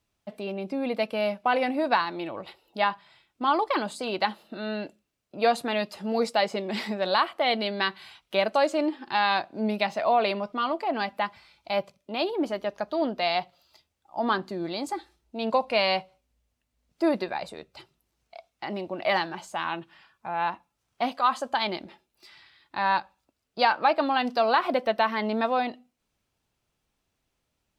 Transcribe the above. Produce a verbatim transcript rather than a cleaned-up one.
niin tyyli tekee paljon hyvää minulle. Ja mä oon lukenut siitä, mm, jos mä nyt muistaisin sen lähteen, niin mä kertoisin, ää, mikä se oli. Mutta mä oon lukenut, että, että ne ihmiset, jotka tuntee oman tyylinsä, niin kokee tyytyväisyyttä niin kuin elämässään ää, ehkä astetta enemmän. Ää, ja vaikka mulla nyt on lähdettä tähän, niin mä voin